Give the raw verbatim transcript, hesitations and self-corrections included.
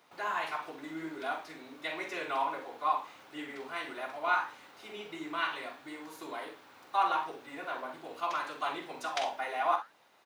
ได้ครับผมรีวิวอยู่แล้วถึงยังไม่เจอน้องเนี่ยผมก็รีวิวให้อยู่แล้วเพราะว่าที่นี่ดีมากเลยอะวิวสวยต้อนรับผมดีตั้งแต่วันที่ผมเข้ามาจนตอนนี้ผมจะออกไปแล้วอะ